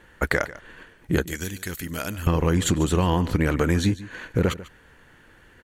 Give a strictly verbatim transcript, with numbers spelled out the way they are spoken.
يأتي ذلك فيما أنهى رئيس الوزراء أنثوني ألبانيزي